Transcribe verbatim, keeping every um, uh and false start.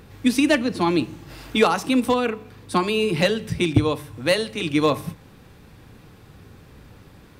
You see that with Swami. You ask him for Swami health, he'll give off. Wealth, he'll give off.